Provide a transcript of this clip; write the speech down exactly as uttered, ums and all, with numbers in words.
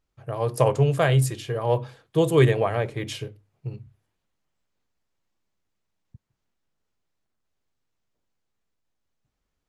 然后早中饭一起吃，然后多做一点，晚上也可以吃。嗯，